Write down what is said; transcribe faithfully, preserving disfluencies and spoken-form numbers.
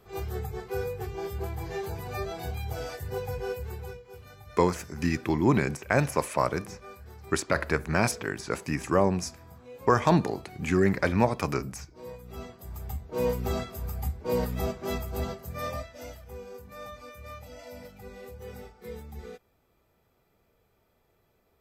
Both the Tulunids and Saffarids, respective masters of these realms, were humbled during Al-Mu'tadids.